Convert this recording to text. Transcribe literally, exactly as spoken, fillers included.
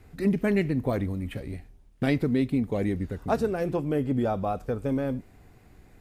Independent inquiry होनी चाहिए। Ninth of May की इंक्वायरी अभी तक। अच्छा, नाइन्थ ऑफ मई की भी आप बात करते हैं, मैं